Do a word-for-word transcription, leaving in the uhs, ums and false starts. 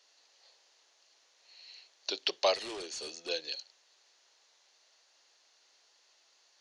Ты тупорылое создание.